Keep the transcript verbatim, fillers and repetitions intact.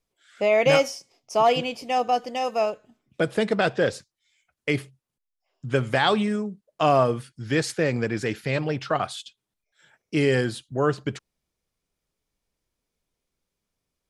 There it now, is. It's all you need to know about the no vote. But think about this. A, the value of this thing that is a family trust is worth between